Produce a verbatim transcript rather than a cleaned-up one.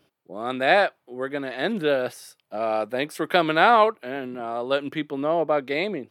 Well, on that, we're going to end this. Uh, thanks for coming out and uh, letting people know about gaming.